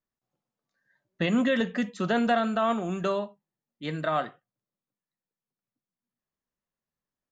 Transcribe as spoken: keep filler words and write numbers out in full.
பெண்களுக்குச் சுதந்தரந்தான் உண்டோ? என்றாள்.